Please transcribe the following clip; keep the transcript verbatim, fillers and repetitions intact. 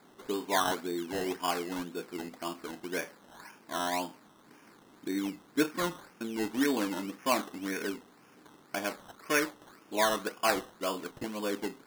survive the very high winds that could encounter today. Uh, the difference in the reeling in the front from here is I have scraped a lot of the ice that was accumulated